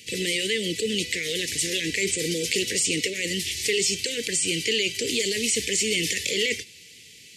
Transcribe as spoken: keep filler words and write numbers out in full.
Por medio de un comunicado, la Casa Blanca informó que el presidente Biden felicitó al presidente electo y a la vicepresidenta electa.